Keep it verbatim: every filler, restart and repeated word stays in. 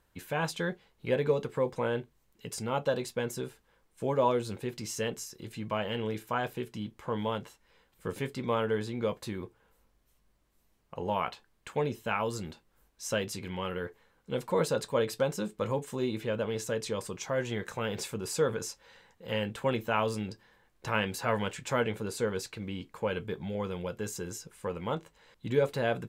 Be faster, you got to go with the Pro plan. It's not that expensive, four dollars and fifty cents. If you buy annually, five dollars and fifty cents per month. For fifty monitors, you can go up to a lot, twenty thousand sites you can monitor. And of course, that's quite expensive, but hopefully if you have that many sites, you're also charging your clients for the service. And twenty thousand times however much you're charging for the service can be quite a bit more than what this is for the month. You do have to have the